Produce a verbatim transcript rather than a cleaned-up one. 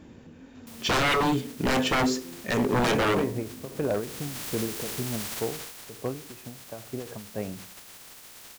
Charlie, Nachos, and Unadon. With his popularity in public opinion polls, the politician started a campaign.